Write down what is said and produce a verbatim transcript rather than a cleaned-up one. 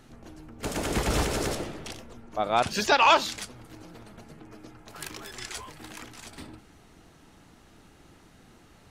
Parat. Das ist dein Arsch!